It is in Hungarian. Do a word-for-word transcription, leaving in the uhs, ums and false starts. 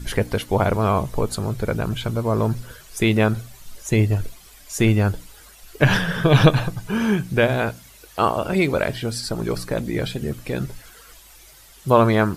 És kettes pohár van a polcomon, töredelmesen bevallom. Szégyen, szégyen, szégyen. De a Jégvarázs is azt hiszem, hogy Oscar díjas egyébként. Valamilyen